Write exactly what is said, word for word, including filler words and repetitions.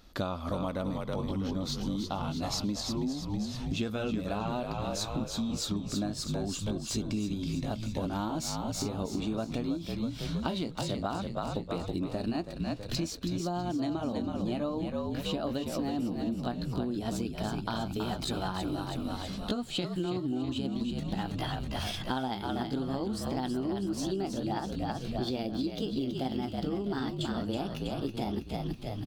hromadami podružností a nesmyslů, že velmi rád a s chutí slupne spoustu citlivých dat o nás, jeho uživatelích, a že třeba, opět internet, přispívá nemalou měrou k všeobecnému úpadku jazyka a vyjadřování. To všechno může být pravda. Ale na druhou stranu musíme dodat, že díky internetu má člověk i ten, ten, ten